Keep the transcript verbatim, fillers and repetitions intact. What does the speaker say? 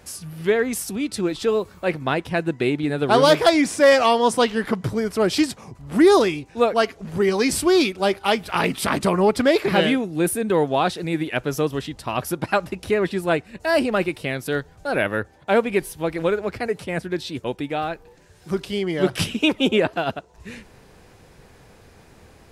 very sweet to it. She'll like Mike had the baby in another room. I like how you say it almost like you're completely right. She's really Look, like really sweet. Like I, I I don't know what to make of have it. Have you listened or watched any of the episodes where she talks about the kid where she's like, eh, he might get cancer. Whatever. I hope he gets fucking what what kind of cancer did she hope he got? Leukemia. Leukemia.